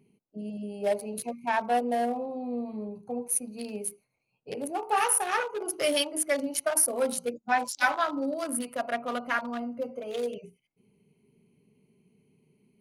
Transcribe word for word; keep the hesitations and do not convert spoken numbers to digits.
E a gente acaba não, como que se diz? Eles não passaram pelos perrengues que a gente passou, de ter que baixar uma música para colocar no M P três.